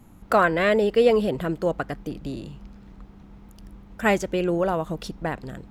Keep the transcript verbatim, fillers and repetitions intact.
ก่อนหน้านี้ก็ยังเห็นทำตัวปกติดีใครจะไปรู้เราว่าเขาคิดแบบนั้น